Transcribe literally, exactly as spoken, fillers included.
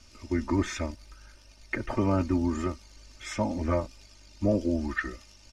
Rue Gossin, quatre-vingt-douze, cent vingt Montrouge